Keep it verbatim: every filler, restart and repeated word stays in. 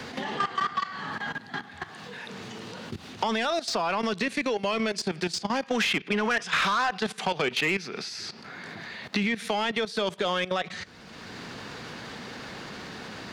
On the other side, on the difficult moments of discipleship, you know, when it's hard to follow Jesus, do you find yourself going like,